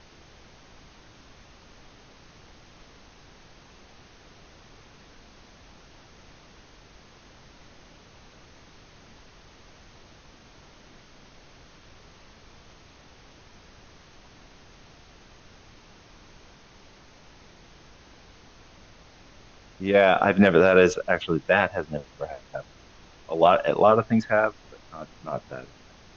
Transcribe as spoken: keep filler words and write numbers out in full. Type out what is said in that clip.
Yeah, I've never. That is actually that has never happened. A lot, a lot of things have, but not not that.